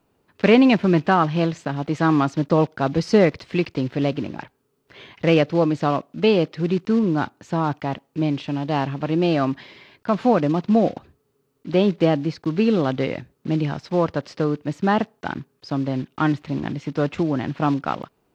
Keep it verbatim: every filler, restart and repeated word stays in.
Föreningen för mental hälsa har tillsammans med tolkar besökt flyktingförläggningar. Reija Tuomisalo vet hur de tunga saker människorna där har varit med om kan få dem att må. Det är inte att de skulle vilja dö, men de har svårt att stå ut med smärtan som den ansträngande situationen framkallar.